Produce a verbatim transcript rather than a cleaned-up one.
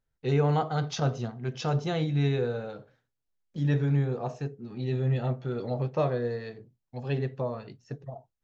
et on a un Tchadien. Le Tchadien, il est, euh, il est venu assez, il est venu un peu en retard et en vrai, il est pas, c'est pas.